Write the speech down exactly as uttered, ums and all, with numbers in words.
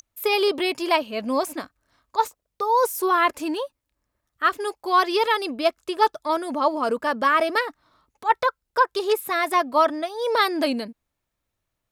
सेलिब्रेटीलाई हेर्नुहोस् न, कस्तो स्वार्थी नि! आफ्नो करियर अनि व्यक्तिगत अनुभवहरूका बारेमा पटक्क केही साझा गर्नै मान्दैनन्।